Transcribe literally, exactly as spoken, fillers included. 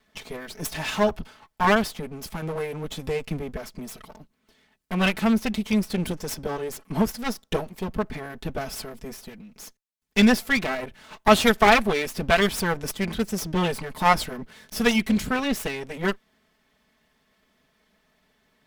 educators is to help our students find the way in which they can be best musical. And when it comes to teaching students with disabilities, most of us don't feel prepared to best serve these students. In this free guide, I'll share five ways to better serve the students with disabilities in your classroom so that you can truly say that your